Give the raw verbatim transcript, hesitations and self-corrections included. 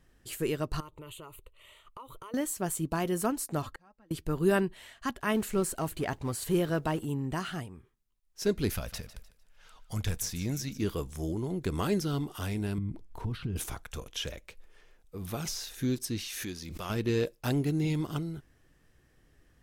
für ihre Partnerschaft. Auch alles, was sie beide sonst noch körperlich berühren, hat Einfluss auf die Atmosphäre bei ihnen daheim. Simplify-Tipp: Unterziehen Sie Ihre Wohnung gemeinsam einem Kuschelfaktor-Check. Was fühlt sich für Sie beide angenehm an?